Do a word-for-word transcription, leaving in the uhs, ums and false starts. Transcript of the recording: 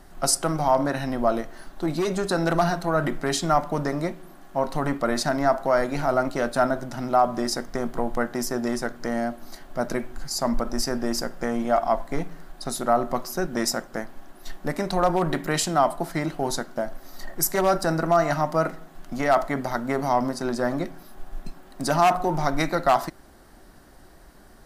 अष्टम भाव में रहने वाले, तो ये जो चंद्रमा है थोड़ा डिप्रेशन आपको देंगे और थोड़ी परेशानी आपको आएगी। हालांकि अचानक धन लाभ दे सकते हैं, प्रॉपर्टी से दे सकते हैं, पैतृक संपत्ति से दे सकते हैं या आपके ससुराल पक्ष से दे सकते हैं, लेकिन थोड़ा बहुत डिप्रेशन आपको फील हो सकता है। इसके बाद चंद्रमा यहाँ पर ये आपके भाग्य भाव में चले जाएंगे, जहाँ आपको भाग्य का काफ़ी